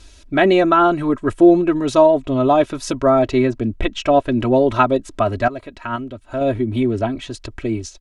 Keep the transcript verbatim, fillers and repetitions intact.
Many a man who had reformed and resolved on a life of sobriety has been pitched off into old habits by the delicate hand of her whom he was anxious to please.